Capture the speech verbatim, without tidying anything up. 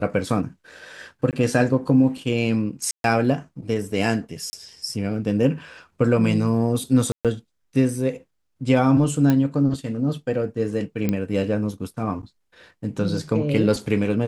otra persona, porque es algo como que mm, se habla desde antes, ¿sí me va a entender? Por lo Mm, menos nosotros desde, llevábamos un año conociéndonos, pero desde el primer día ya nos gustábamos. Entonces, ok. como que los primeros